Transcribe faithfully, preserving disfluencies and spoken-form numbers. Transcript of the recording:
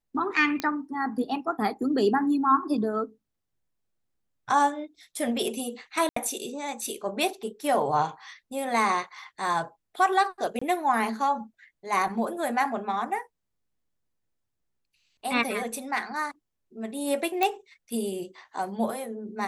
Món ăn trong thì em có thể chuẩn bị bao nhiêu món thì được? Uh, chuẩn bị thì hay là chị chị có biết cái kiểu uh, như là uh, potluck ở bên nước ngoài không? Là mỗi người mang một món á. Em à. thấy ở trên mạng uh, mà đi picnic thì uh, mỗi mà